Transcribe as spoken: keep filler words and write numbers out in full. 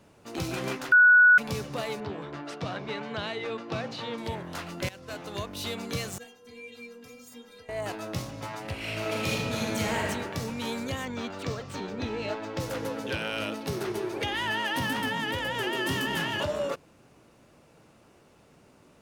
Не пойму, вспоминаю почему этот, в общем, незатейливый сюжет. И ни дяди у меня, ни тети нет. Нет.